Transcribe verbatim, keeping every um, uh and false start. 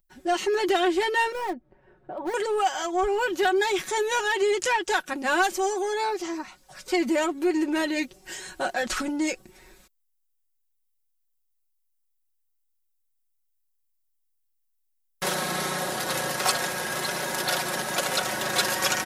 أحمد عشان أمان غول غول جرنا يخمي غادي تعتقنا صغورة اختي رب الملك تكوني